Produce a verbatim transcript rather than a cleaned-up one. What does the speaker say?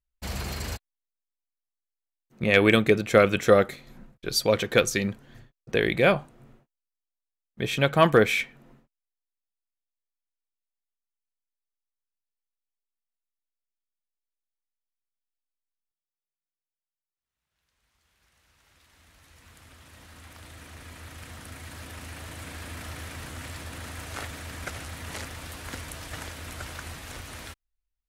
Yeah, we don't get to drive the truck. Just watch a cutscene. There you go. Mission accomplished.